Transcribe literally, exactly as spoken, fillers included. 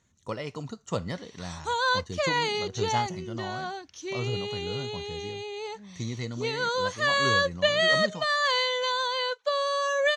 Có lẽ công thức chuẩn nhất ấy là khoảng thời chung và thời gian dành cho nó ấy, bao giờ nó phải lớn hơn khoảng thời riêng. Thì như thế nó mới là cái ngọn lửa để nó giữ ấm được cho.